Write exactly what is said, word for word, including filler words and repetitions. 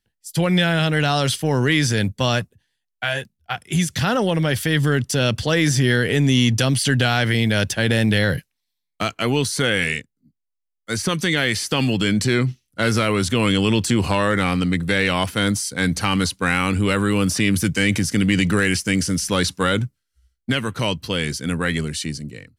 It's twenty-nine hundred dollars for a reason, but I, I, he's kind of one of my favorite uh, plays here in the dumpster diving uh, tight end area. I, I will say it's something I stumbled into as I was going a little too hard on the McVay offense and Thomas Brown, who everyone seems to think is going to be the greatest thing since sliced bread. Never called plays in a regular season game.